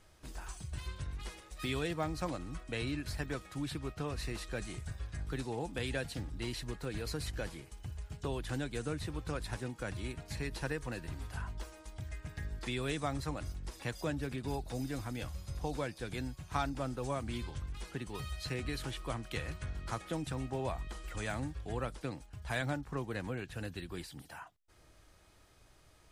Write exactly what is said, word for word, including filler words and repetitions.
비오에이 방송은 매일 새벽 두 시부터 세 시까지, 그리고 매일 아침 네 시부터 여섯 시까지, 또 저녁 여덟 시부터 자정까지 세 차례 보내드립니다. 비오에이 방송은 객관적이고 공정하며 포괄적인 한반도와 미국, 그리고 세계 소식과 함께 각종 정보와 교양, 오락 등 다양한 프로그램을 전해드리고 있습니다.